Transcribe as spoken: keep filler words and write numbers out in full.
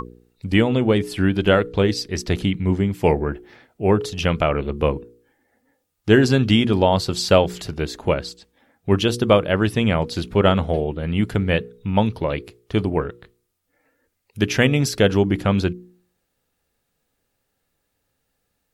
The only way through the dark place is to keep moving forward, or to jump out of the boat. There is indeed a loss of self to this quest, where just about everything else is put on hold and you commit, monk-like, to the work. The training schedule becomes a